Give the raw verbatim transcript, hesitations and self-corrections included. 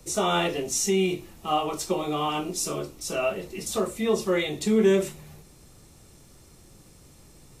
inside and see uh, what's going on. So it's, uh, it, it sort of feels very intuitive.